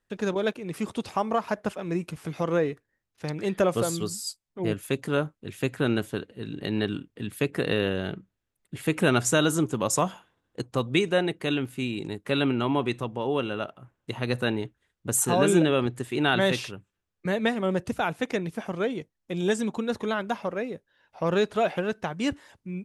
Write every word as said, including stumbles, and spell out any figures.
عشان كده بقول لك ان في خطوط حمراء حتى في امريكا في الحريه. فاهم؟ انت لو في بص أم... بص، هي قول. الفكرة الفكرة ان في ال- ان ال- الفكرة آه، الفكرة نفسها لازم تبقى صح. التطبيق ده نتكلم فيه، نتكلم ان هما بيطبقوه ولا لا، دي حاجة تانية. بس هقول لازم نبقى لك. متفقين على ماشي. الفكرة. ما ما ما أنا متفق على الفكره ان في حريه، ان لازم يكون الناس كلها عندها حريه، حريه راي، حريه تعبير.